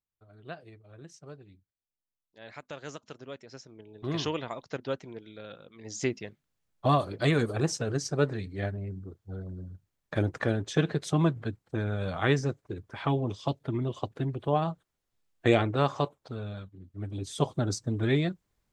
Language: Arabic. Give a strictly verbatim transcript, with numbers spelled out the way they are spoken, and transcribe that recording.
لا يبقى لسه بدري. يعني حتى الغاز اكتر دلوقتي اساسا من ال- امم كشغل اكتر دلوقتي من ال... من الزيت يعني. اه ايوه، يبقى لسه لسه بدري يعني. ب- آه، كانت كانت شركه سوميت بت آه، عايزه ت- تحول خط من الخطين بتوعها. هي عندها خط آه، من السخنه لاسكندريه.